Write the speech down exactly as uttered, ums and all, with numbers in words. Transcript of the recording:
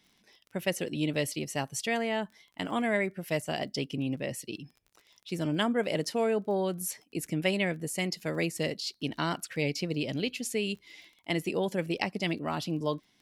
Professor at the University of South Australia, and Honorary Professor at Deakin University. She's on a number of editorial boards, is convener of the Centre for Research in Arts, Creativity and Literacy, and is the author of the academic writing blog